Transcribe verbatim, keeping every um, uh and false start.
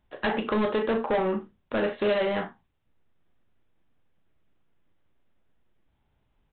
¿A ti cómo te tocó para estudiar allá?